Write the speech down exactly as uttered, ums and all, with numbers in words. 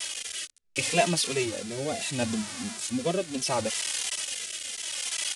اخلاء مسؤوليه، اللي هو احنا بن... مجرد بنساعدك.